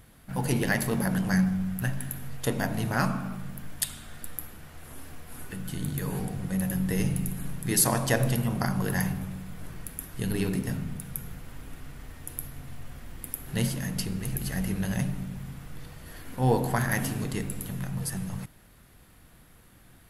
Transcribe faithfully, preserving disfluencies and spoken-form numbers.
ok giờ hãyធ្វើបែបនឹងបានណាចុចបែបនេះមកដូចជាយកមិនដល់នឹងទេវាសចិនចឹងខ្ញុំបាក់មើលដែរយើងរាវតិចទៅនេះ item នេះគឺជា item ហ្នឹងឯងអូខ្វះ item មួយទៀតខ្ញុំដាក់មើលសិនអូ